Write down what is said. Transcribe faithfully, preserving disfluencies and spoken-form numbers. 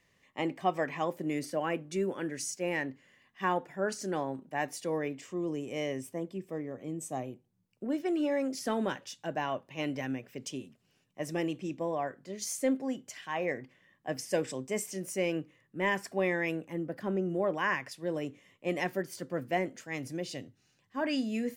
and covered health news, so I do understand how personal that story truly is. Thank you for your insight. We've been hearing so much about pandemic fatigue, as many people are just simply tired of social distancing, mask wearing, and becoming more lax, really, in efforts to prevent transmission. How do you